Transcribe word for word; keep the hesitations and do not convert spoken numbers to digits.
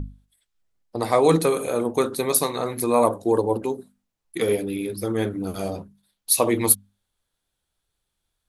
انا حاولت، انا كنت مثلا انزل العب كوره برضو، يعني زمان. آه، اصحابي مثلا